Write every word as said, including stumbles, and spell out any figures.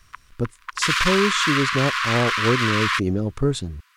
But suppose she was not all ordinary female person.